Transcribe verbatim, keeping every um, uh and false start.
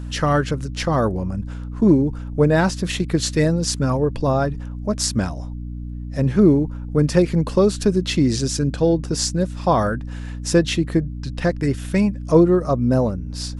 charge of the charwoman, who, when asked if she could stand the smell, replied, "What smell?" and who, when taken close to the cheeses and told to sniff hard, said she could detect a faint odor of melons.